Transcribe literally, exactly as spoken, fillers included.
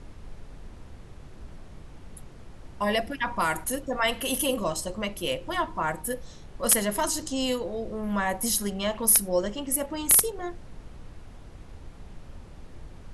Olha, põe à parte também, e quem gosta, como é que é? Põe à parte, ou seja, fazes aqui u- uma tigelinha com cebola, quem quiser põe em cima.